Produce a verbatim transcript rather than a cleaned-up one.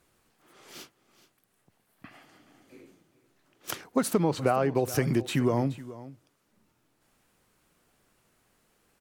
What's the most valuable thing that you own?